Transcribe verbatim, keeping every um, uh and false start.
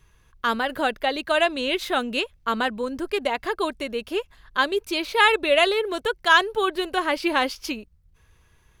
আমার ঘটকালি করা মেয়ের সঙ্গে আমার বন্ধুকে দেখা করতে দেখে আমি চেশায়ার বিড়ালের মতো কান পর্যন্ত হাসি হাসছি।